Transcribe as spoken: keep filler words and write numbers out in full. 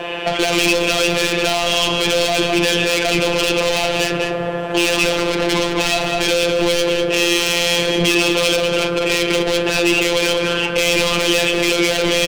Dije, bueno, eh, no, no, ya no quiero quedarme